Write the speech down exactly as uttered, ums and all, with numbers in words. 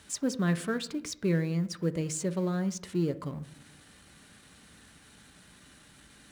This was my first experience with a civilized vehicle.